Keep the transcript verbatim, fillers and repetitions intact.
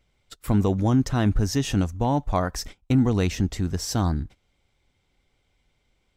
from the one-time position of ballparks in relation to the Sun.